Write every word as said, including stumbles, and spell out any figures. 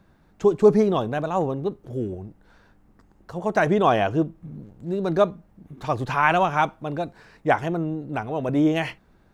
ช่วยช่วยพี่หน่อยนายไปเล่ามันก็โหเขาเข้าใจพี่หน่อยอ่ะคือนี่มันก็ฉากสุดท้ายแล้วครับมันก็อยากให้มันหนังออกมาดีไง